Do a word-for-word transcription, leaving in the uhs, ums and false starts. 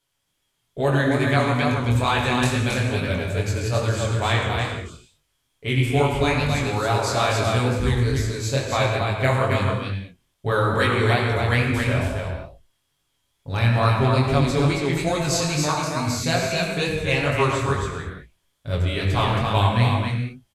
Ordering the government to provide them medical benefits as other survivors. eighty-four planes were outside of Mill Creek set by the government where radioactive rain fell. The landmark only comes a week before the city marks the seventy-fifth anniversary of the atomic bombing